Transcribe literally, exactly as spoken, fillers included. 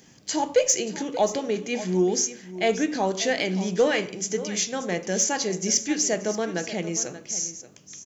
Topics include automotive rules, agriculture, and legal and institutional matters such as dispute settlement mechanisms.